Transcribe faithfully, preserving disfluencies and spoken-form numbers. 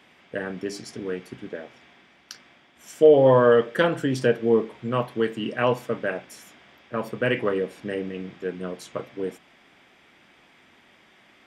then this is the way to do that. For countries that work not with the alphabet, alphabetic way of naming the notes, but with